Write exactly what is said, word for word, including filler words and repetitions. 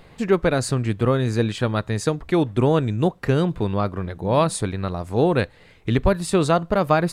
de operação de drones, ele chama a atenção porque o drone no campo, no agronegócio, ali na lavoura, ele pode ser usado para várias